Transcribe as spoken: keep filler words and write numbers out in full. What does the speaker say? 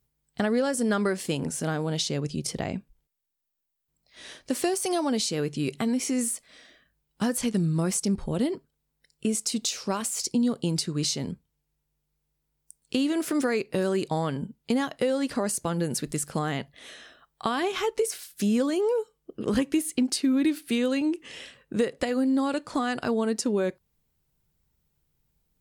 And I realized a number of things that I want to share with you today. The first thing I want to share with you, and this is, I would say, the most important, is to trust in your intuition. Even from very early on, in our early correspondence with this client, I had this feeling, like this intuitive feeling, that they were not a client I wanted to work with.